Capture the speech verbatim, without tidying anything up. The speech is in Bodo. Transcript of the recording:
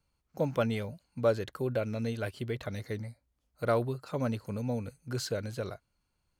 कम्पानीयाव बाजेटखौ दान्नानै लाखिबाय थानायखायनो रावबो खामानिखौनो मावनो गोसोआनो जाला।